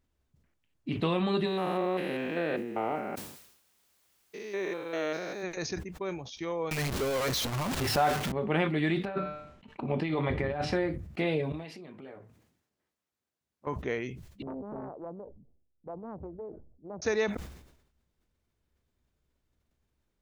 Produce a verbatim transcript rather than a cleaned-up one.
Y todo el mundo tiene una... ese tipo de emociones y todo eso, ¿no? Exacto. Por ejemplo, yo ahorita, como te digo, me quedé hace, ¿qué? Un mes sin empleo. Ok. Y... Vamos, vamos a hacer una serie